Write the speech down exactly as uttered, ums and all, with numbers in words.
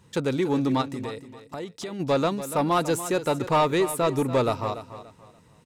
ದಲ್ಲಿ ಒಂದು ಮಾತಿದೆ, ಐಕ್ಯಂ ಬಲಂ ಸಮಾಜಸ್ಯ ತದ್ಭಾವೇ ಸ ದುರ್ಬಲಃ.